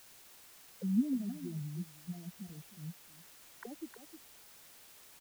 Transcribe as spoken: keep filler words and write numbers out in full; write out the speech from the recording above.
Мне надо, моя хорошая.